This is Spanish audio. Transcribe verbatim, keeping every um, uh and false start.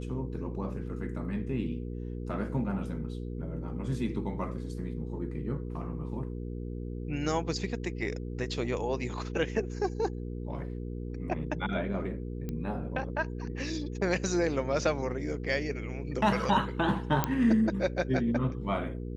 hecho, te lo puede hacer perfectamente y tal vez con ganas de más, la verdad. No sé si tú compartes este mismo hobby que yo, a lo mejor. No, pues fíjate que, de hecho, yo odio correr. Joder, no hay nada, ¿eh, Gabriel? Nada. Se me hace lo más aburrido que hay en el mundo, perdón. Sí, ¿no? Vale.